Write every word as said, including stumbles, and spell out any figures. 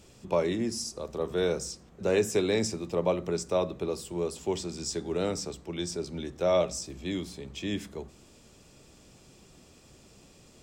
O país, através da excelência do trabalho prestado pelas suas forças de segurança, as polícias militar, civil, científica,